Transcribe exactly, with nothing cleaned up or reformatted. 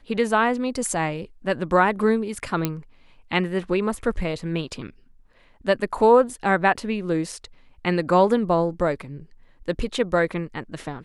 He desires me to say that the bridegroom is coming, and that we must prepare to meet him, that the cords are about to be loosed, and the golden bowl broken, the pitcher broken at the fountain.